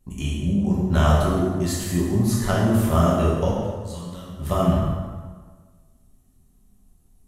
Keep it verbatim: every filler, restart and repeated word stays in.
E U und NATO ist für uns keine Frage ob, sondern wann.